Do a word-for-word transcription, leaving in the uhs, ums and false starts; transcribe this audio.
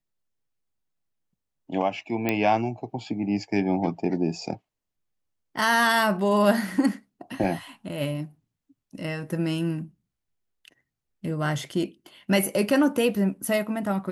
Eu acho que o Meia nunca conseguiria escrever um roteiro desse. Ah, boa. É, É, é, eu também, eu acho que. Mas é que eu notei, por exemplo, só ia comentar uma